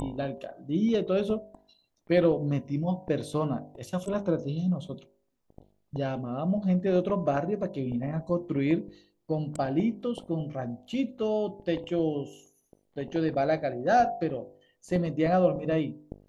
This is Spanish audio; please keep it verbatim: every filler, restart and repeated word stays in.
y la alcaldía y todo eso, pero metimos personas. Esa fue la estrategia de nosotros. Llamábamos gente de otros barrios para que vinieran a construir con palitos, con ranchitos, techos, techos de mala calidad, pero se metían a dormir ahí.